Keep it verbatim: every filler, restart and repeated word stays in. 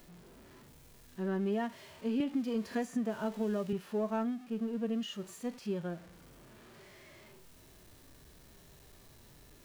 Einmal mehr erhielten die Interessen der Agrolobby Vorrang gegenüber dem Schutz der Tiere.